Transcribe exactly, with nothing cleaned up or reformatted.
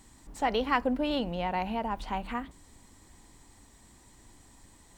สวัสดีค่ะคุณผู้หญิงมีอะไรให้รับใช้คะ